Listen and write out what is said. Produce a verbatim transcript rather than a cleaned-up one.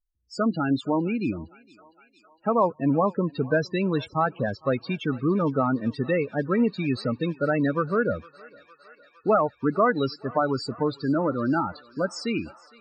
sometimes well medium. Hello and welcome to Best English Podcast by teacher Bruno Gon, and today I bring it to you something that I never heard of. Well, regardless if I was supposed to know it or not, let's see.